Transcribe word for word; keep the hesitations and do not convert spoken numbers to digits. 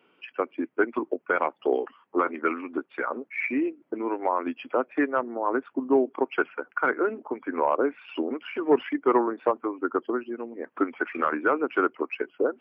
licitație pentru operator la nivel județean și în urma licitației ne-am ales cu două procese, care în continuare sunt și vor fi pe rolul instanțelor judecătorești din România. Când se finalizează acele procese,